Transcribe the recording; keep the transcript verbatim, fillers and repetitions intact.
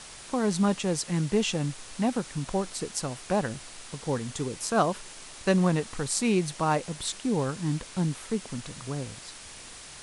forasmuch as ambition never comports itself better, according to itself, than when it proceeds by obscure and unfrequented ways.